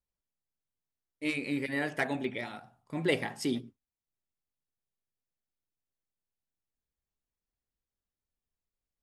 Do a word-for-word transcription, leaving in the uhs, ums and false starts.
En, en general está complicada. Compleja, sí.